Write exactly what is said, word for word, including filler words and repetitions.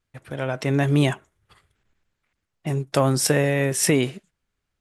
pero la tienda es mía. Entonces, sí.